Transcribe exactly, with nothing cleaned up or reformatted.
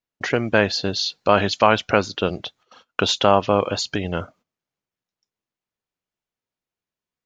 interim basis by his Vice President, Gustavo Espina.